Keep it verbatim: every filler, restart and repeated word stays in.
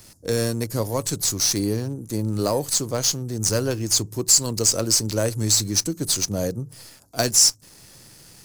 äh, eine Karotte zu schälen, den Lauch zu waschen, den Sellerie zu putzen und das alles in gleichmäßige Stücke zu schneiden, als